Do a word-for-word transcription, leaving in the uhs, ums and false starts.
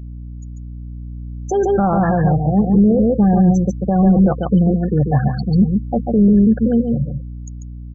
So far, however, no plans to film a documentary about him have been completed.